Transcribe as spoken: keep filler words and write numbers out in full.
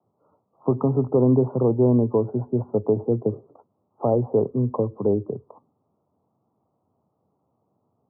Fue consultor en desarrollo de negocios y estrategias de Pfizer incorporated